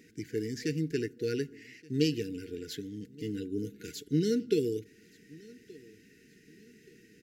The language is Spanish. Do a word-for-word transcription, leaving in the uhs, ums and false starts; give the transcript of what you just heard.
diferencias intelectuales mellan la relación en algunos casos, no en todos.